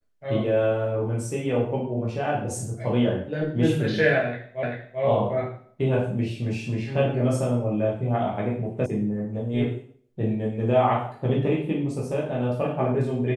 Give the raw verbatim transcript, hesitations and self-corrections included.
هي اه. رومانسيه وحب ومشاعر بس في أيوة. الطبيعي، لا مش في ال... بالمشاعر، اه اه اه. فاهم. فيها مش مش مش خرج مم. مثلا، ولا فيها حاجات مبتذله ان ان ايه، مم. ان ان ده عك. طب انت ليك في المسلسلات؟ انا اتفرجت على بريزون بريك.